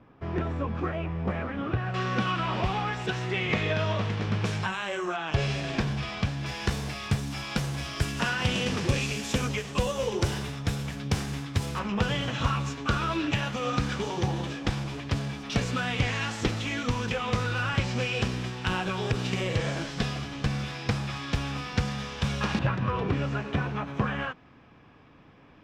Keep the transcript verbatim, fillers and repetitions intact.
Feels so great wearing leather on a horse of steel. I ride. I ain't waiting to get old. I'm running hot, I'm never cold. Kiss my ass if you don't like me, I don't care. I got my wheels, I got my friends.